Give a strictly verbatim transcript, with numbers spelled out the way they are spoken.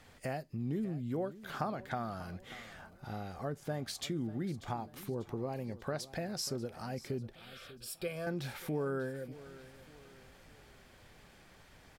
at New York Comic Con. Uh, our thanks to ReedPop for providing a press pass so that I could stand for